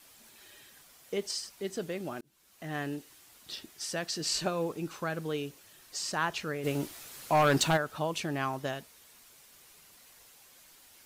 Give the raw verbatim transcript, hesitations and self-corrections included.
It's it's a big one. And sex is so incredibly saturating our entire culture now that